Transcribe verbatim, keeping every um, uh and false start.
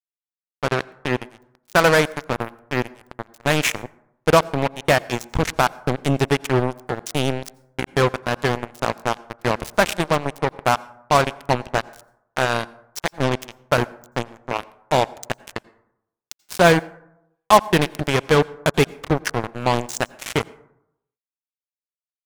whether it's through accelerators, whether it's through information, but often what you get is pushback from individuals or teams who feel that they're doing themselves out of the job, especially when we talk about highly complex uh, technology-focused things like architecture. So often it can be a, build, a big cultural mindset shift.